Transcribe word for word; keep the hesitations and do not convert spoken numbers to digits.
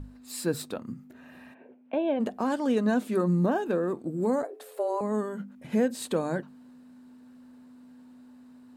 system. And oddly enough, your mother worked for Head Start.